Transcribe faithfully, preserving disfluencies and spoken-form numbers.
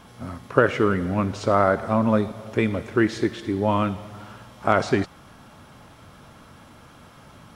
uh, pressuring one side only, FEMA three sixty-one, I C